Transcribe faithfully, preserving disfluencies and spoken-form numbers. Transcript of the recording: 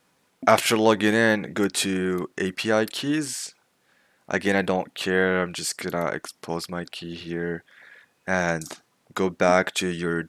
After logging in, go to A P I keys. Again, I don't care. I'm just gonna expose my key here and go back to your